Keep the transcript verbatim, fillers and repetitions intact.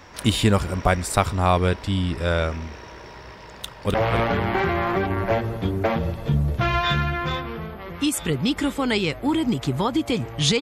ich hier noch beiden Sachen habe, die, ähm, oder, Ispred mikrofona je urednik i voditelj Željko